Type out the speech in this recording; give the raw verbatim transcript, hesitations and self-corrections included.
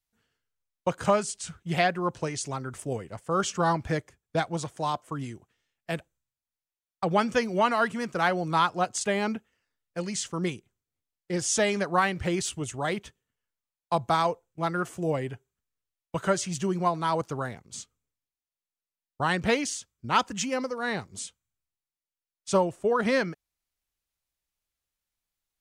because t- you had to replace Leonard Floyd, a first-round pick that was a flop for you. And uh, one thing, one argument that I will not let stand, at least for me, is saying that Ryan Pace was right about Leonard Floyd because he's doing well now with the Rams. Ryan Pace, not the G M of the Rams. So for him,